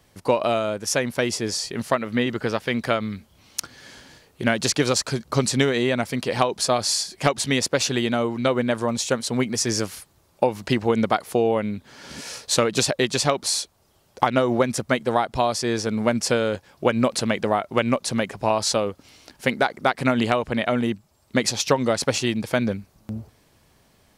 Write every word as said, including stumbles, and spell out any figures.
We've got uh, the same faces in front of me because I think um, you know, it just gives us co continuity, and I think it helps us, helps me especially, you know, knowing everyone's strengths and weaknesses of of people in the back four, and so it just it just helps. I know when to make the right passes and when to when not to make the right when not to make a pass. So I think that that can only help, and it only makes us stronger, especially in defending.